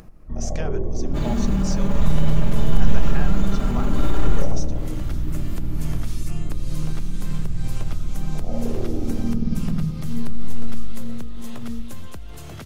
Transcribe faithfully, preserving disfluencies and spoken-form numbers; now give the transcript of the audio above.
The scabbard was embossed in silver, and the hand was black and crusted.